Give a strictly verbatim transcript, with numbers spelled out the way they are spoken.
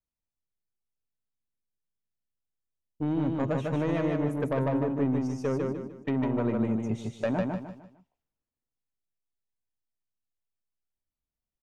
হুম, কথা শুনেই আমি বুঝতে পারলাম যে তুই নিশ্চয়ই শ্রীমঙ্গলে গিয়েছিস, তাই না?